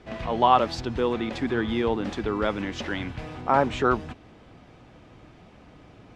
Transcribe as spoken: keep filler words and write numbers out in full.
a lot of stability to their yield and to their revenue stream. I'm sure